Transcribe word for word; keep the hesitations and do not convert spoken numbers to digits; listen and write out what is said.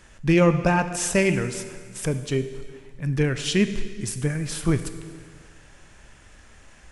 "They are bad sailors," said Jip, "and their ship is very swift."